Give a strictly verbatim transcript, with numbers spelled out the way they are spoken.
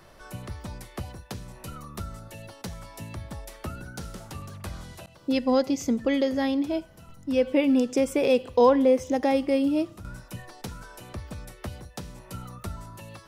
ये बहुत ही simple design है। ये फिर नीचे से एक और लेस लगाई गई है।